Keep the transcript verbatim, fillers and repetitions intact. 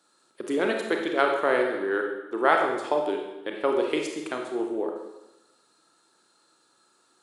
At the unexpected outcry in the rear, the Ratlins halted and held a hasty council of war.